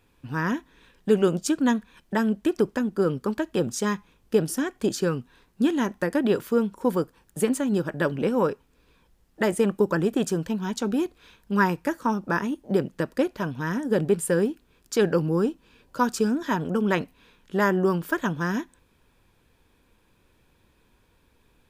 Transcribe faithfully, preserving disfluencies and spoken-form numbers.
hóa, lực lượng chức năng đang tiếp tục tăng cường công tác kiểm tra, kiểm soát thị trường, nhất là tại các địa phương, khu vực diễn ra nhiều hoạt động lễ hội. Đại diện Cục Quản lý Thị trường Thanh Hóa cho biết, ngoài các kho bãi, điểm tập kết hàng hóa gần biên giới, chợ đầu mối, kho chứa hàng đông lạnh là luồng phát hàng hóa